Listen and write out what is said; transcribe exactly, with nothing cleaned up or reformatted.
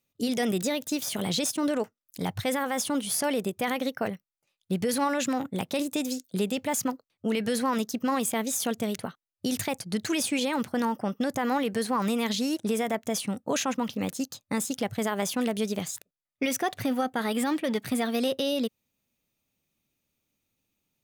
Il donne des directives sur la gestion de l'eau, la préservation du sol et des terres agricoles, les besoins en logement, la qualité de vie, les déplacements ou les besoins en équipement et services sur le territoire. Il traite de tous les sujets en prenant en compte notamment les besoins en énergie, les adaptations au changement climatique ainsi que la préservation de la biodiversité. Le SCOT prévoit par exemple de préserver les haies, les